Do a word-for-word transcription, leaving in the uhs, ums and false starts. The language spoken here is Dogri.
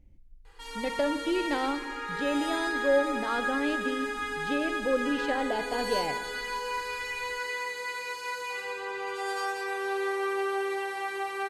नटंकी नांऽ ज़ेलियांगरोंग नागाएं दी जेम बोल्ली शा लैता गेआ ऐ।